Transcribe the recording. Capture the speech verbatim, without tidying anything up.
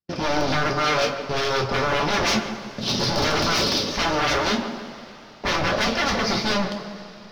Esta es la posición